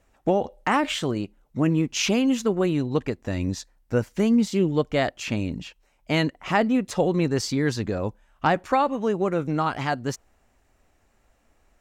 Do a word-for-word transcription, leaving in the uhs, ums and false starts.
Well, actually, when you change the way you look at things, the things you look at change. And had you told me this years ago, I probably would have not had this